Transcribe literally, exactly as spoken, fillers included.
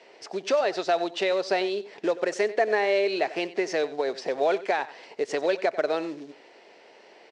Escuchó esos abucheos ahí, lo presentan a él, la gente se, se volca, se vuelca, perdón,